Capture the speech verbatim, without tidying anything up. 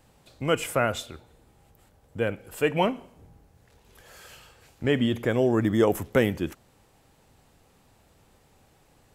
much faster than a thick one. Maybe it can already be overpainted.